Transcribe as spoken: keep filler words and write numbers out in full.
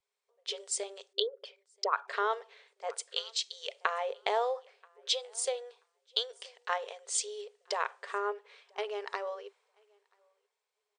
ginseng inc dot com. That's H E I L, ginseng inc, I N C dot com. And again, I will leave